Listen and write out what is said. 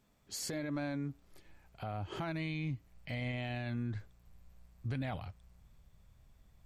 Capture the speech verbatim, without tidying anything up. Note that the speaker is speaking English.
cinnamon, uh, honey, and vanilla.